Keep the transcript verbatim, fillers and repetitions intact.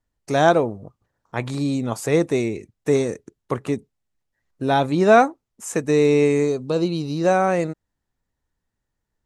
Claro, aquí no sé, te, te, porque la vida se te va dividida